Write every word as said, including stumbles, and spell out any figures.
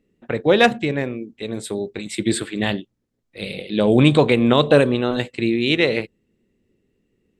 precuelas tienen, tienen su principio y su final. Eh, lo único que no terminó de escribir es